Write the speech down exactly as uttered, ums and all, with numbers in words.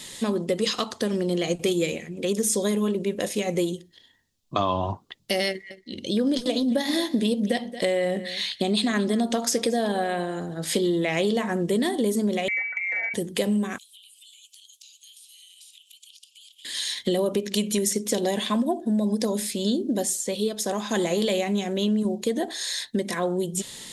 والذبيح اكتر من العيدية، يعني العيد الصغير هو اللي بيبقى فيه عيدية. اه. آه، يوم العيد بقى بيبدأ، آه، يعني احنا عندنا طقس كده في العيلة، عندنا لازم العيلة تتجمع، اللي هو بيت جدي وستي الله يرحمهم، هم متوفيين، بس هي بصراحة العيلة يعني عمامي وكده متعودين